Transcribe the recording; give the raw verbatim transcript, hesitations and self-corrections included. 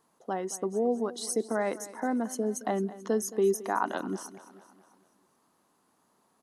plays the wall which separates Paramus's and Thisbe's gardens.